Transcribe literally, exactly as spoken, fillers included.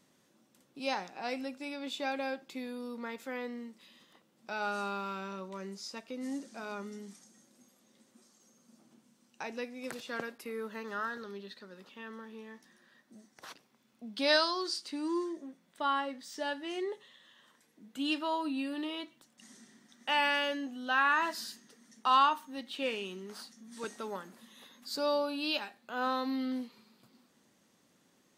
Yeah, I'd like to give a shout out to my friend, uh, one second, um, I'd like to give a shout out to, hang on, let me just cover the camera here, Gills two five seven, Devo Unit, and last Off the Chains with the one. So yeah, um...